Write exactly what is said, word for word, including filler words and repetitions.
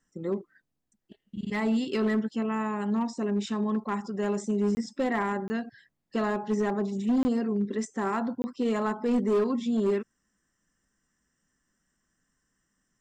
entendeu? E aí eu lembro que ela, nossa, ela me chamou no quarto dela assim desesperada, porque ela precisava de dinheiro emprestado, porque ela perdeu o dinheiro.